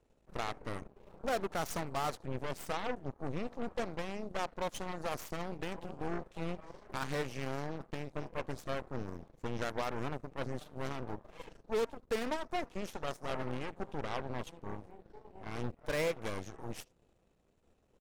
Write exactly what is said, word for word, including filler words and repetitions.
trata da educação básica universal, do currículo e também da profissionalização dentro do que a região tem como potencial econômico. Foi em Jaguaruana com o presidente do governador. O outro tema é a conquista da cidadania cultural do nosso povo. A entrega, os